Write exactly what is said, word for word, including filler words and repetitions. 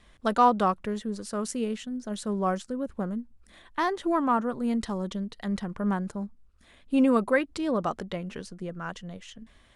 like all doctors whose associations are so largely with women, and who are moderately intelligent and temperamental. He knew a great deal about the dangers of the imagination.